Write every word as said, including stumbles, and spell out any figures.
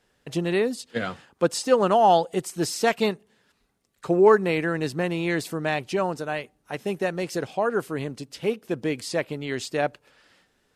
imagine it is. Yeah. But still in all, it's the second coordinator in as many years for Mac Jones, and I, I think that makes it harder for him to take the big second-year step.